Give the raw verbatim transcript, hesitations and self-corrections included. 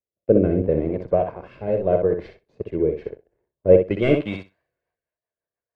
the ninth inning. It's about a high leverage situation. Like the Yankees,